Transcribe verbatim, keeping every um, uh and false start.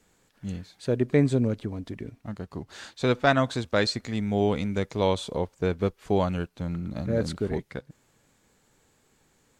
Yes. So it depends on what you want to do. Okay, cool. So the Fanox is basically more in the class of the V I P four hundred and, and That's and correct. four K.